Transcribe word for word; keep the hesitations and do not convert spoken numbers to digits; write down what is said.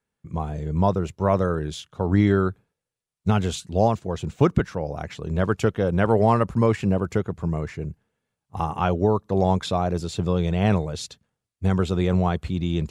My mother's brother is career, not just law enforcement, foot patrol, actually. Never took a, never wanted a promotion, never took a promotion. Uh, I worked alongside as a civilian analyst, members of the N Y P D and